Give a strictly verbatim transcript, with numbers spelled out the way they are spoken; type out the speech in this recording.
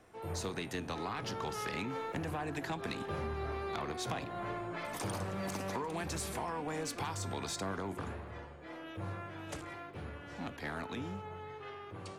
So they did the logical thing and divided the company, out of spite. Earl went as far away as possible to start over. Apparently,